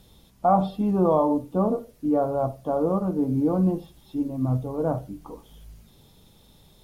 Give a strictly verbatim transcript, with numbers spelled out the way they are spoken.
Ha sido autor y adaptador de guiones cinematográficos.